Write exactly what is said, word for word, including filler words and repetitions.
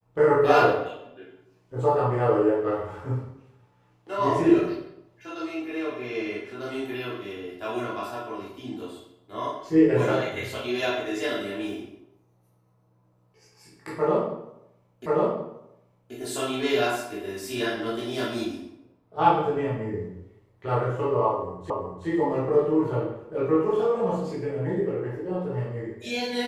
Pero claro, claro, eso ha cambiado ya, claro. Y No, pero sí, yo también creo que, yo también creo que está bueno pasar por distintos, ¿no? sí, Bueno, este exacto. Sony Vegas que te decía no tiene MIDI. Sí, ¿qué- ¿Perdón? ¿Perdón? Este Sony Vegas que te decía no tenía MIDI. Ah, no tenía MIDI. Claro, es solo audio. Sí, sí, como el Pro Tools. El, el Pro Tools ahora no sé si tiene MIDI, pero al principio no tenía MIDI. Tiene